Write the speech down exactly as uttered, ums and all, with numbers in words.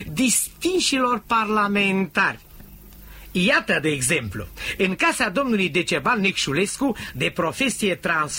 distinșilor parlamentari. Iată, de exemplu, în casa domnului Deceban Necșulescu, de profesie trans